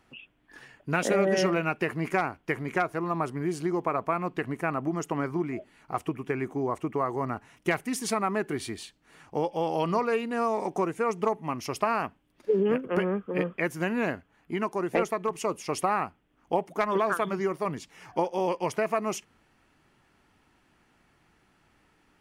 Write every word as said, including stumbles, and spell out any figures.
Να σε ρωτήσω, ε... Λένα, τεχνικά, τεχνικά θέλω να μας μιλήσεις λίγο παραπάνω, τεχνικά να μπούμε στο μεδούλι αυτού του τελικού, αυτού του αγώνα και αυτής της αναμέτρησης. Ο, ο, ο Νόλε είναι ο, ο κορυφαίος dropman, σωστά? Mm-hmm, ε, mm-hmm. Ε, έτσι δεν είναι? Είναι ο κορυφαίος στα drop shots, σωστά? Όπου κάνω λάθος θα με διορθώνεις. Ο, ο, ο Στέφανος